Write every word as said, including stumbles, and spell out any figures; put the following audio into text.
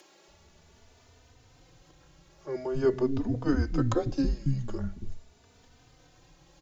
А моя подруга это Катя и Вика.